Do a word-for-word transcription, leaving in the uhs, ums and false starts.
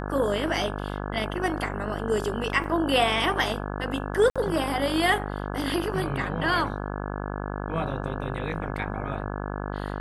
cười á bạn, là cái bên cạnh mà mọi người chuẩn bị ăn con gà á bạn, và bị cướp con gà đi á. Bạn thấy cái bên Ừ, cạnh đúng đó rồi. không? Đúng rồi, tôi tôi tôi nhớ cái phân cảnh đó rồi.